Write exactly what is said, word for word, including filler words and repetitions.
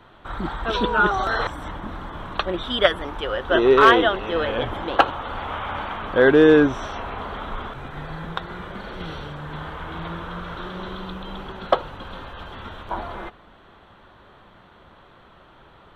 When he doesn't do it, but yeah, if I don't do it, it's me. There it is.